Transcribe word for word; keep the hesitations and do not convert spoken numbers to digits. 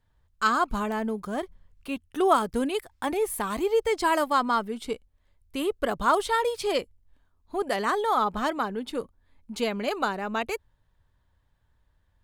આ ભાડાનું ઘર કેટલું આધુનિક અને સારી રીતે જાળવવામાં આવ્યું છે, તે પ્રભાવશાળી છે! હું દલાલનો આભાર માનું છું, જેમણે મારા માટે